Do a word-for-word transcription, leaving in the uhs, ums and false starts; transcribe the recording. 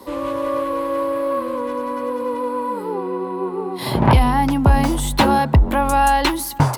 Я не боюсь, что опять провалюсь, ведь